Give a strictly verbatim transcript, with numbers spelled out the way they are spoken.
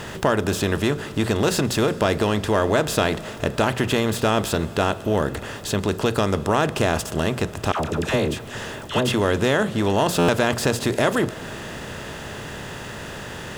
Part of this interview, you can listen to it by going to our website at d r james dobson dot org. Simply click on the broadcast link at the top of the page. Once you are there, you will also have access to every